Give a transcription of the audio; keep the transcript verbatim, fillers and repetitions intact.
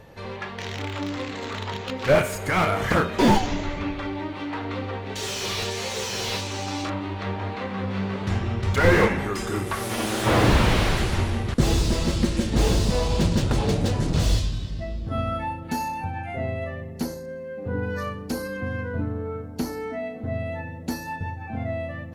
That's gotta hurt. Damn, you're good.